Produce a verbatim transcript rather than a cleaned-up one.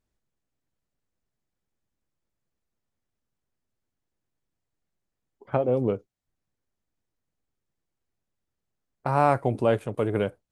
Caramba. Ah, Complexion, pode crer.